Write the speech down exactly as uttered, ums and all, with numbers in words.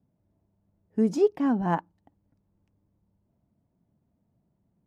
藤川